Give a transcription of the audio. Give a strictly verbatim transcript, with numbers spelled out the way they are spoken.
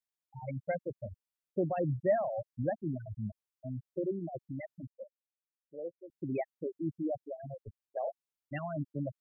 uh, impresses him. So by Bell recognizing that and putting my connection point closer to the actual E T F line itself, now I'm in the